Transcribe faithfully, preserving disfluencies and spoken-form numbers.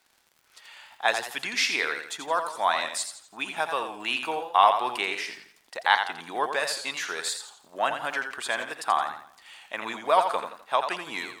As a fiduciary to our clients, we have a legal obligation to act in your best interest one hundred percent of the time, and we welcome helping you